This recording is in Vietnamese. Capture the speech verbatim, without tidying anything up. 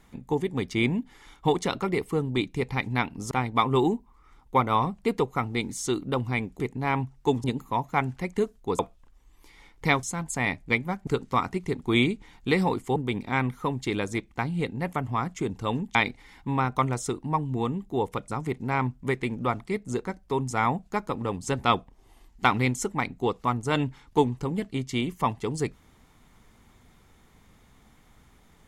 covid mười chín, hỗ trợ các địa phương bị thiệt hại nặng do bão lũ. Qua đó, tiếp tục khẳng định sự đồng hành của Việt Nam cùng những khó khăn, thách thức của dân tộc. Theo san sẻ gánh vác Thượng tọa Thích Thiện Quý, lễ hội phố Bình An không chỉ là dịp tái hiện nét văn hóa truyền thống tại mà còn là sự mong muốn của Phật giáo Việt Nam về tình đoàn kết giữa các tôn giáo, các cộng đồng dân tộc, tạo nên sức mạnh của toàn dân cùng thống nhất ý chí phòng chống dịch.